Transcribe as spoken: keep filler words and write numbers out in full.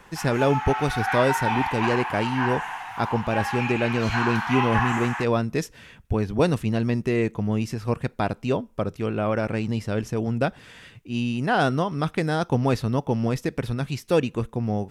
Se hablaba un poco de su estado de salud, que había decaído a comparación del año dos mil veintiuno, dos mil veinte o antes. Pues bueno, finalmente, como dices, Jorge, partió, partió la ahora reina Isabel segunda. Y nada, ¿no? Más que nada como eso, ¿no? Como este personaje histórico, es como